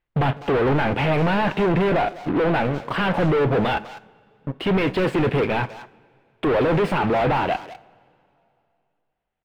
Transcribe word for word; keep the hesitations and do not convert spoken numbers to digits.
บัตรตั๋วโรงหนังแพงมากที่กรุงเทพอะโรงหนังข้างคอนโดผมอะที่เมเจอร์ซีนิเพ็กอะตั๋วเริ่มที่สามร้อยบาทอะ